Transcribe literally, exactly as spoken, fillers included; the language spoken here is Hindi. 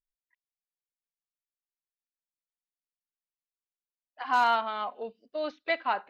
हाँ हाँ, उफ, तो उस पे खाते